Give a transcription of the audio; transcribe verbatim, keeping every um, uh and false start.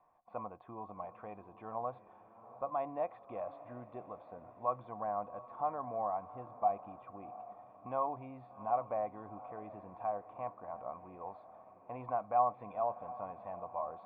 some of the tools of my trade as a journalist. But my next guest, Drew Ditlevson, lugs around a ton or more on his bike each week. No, he's not a bagger who carries his entire campground on wheels, and he's not balancing elephants on his handlebars.